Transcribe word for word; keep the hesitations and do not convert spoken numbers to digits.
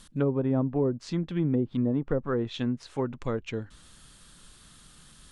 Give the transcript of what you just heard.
Nobody on board seemed to be making any preparations for departure.